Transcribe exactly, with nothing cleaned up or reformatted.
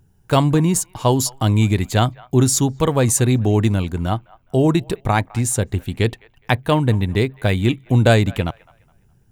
Companies house അംഗീകരിച്ച ഒരു supervisory body നൽകുന്ന ഓഡിറ്റ് പ്രാക്ടീസ് സർട്ടിഫിക്കറ്റ് അക്കൗണ്ടന്റിന്റെ കയ്യിൽ ഉണ്ടായിരിക്കണം.